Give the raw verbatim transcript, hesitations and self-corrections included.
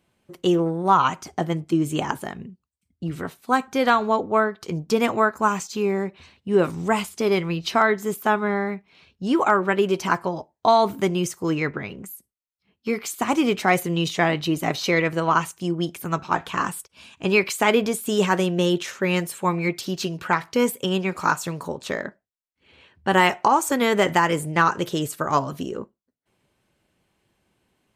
a lot of enthusiasm. You've reflected on what worked and didn't work last year. You have rested and recharged this summer. You are ready to tackle all the new school year brings. You're excited to try some new strategies I've shared over the last few weeks on the podcast, and you're excited to see how they may transform your teaching practice and your classroom culture. But I also know that that is not the case for all of you.